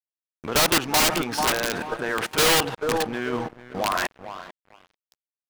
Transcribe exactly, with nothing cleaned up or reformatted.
But others mocking said, "They are filled with new wine."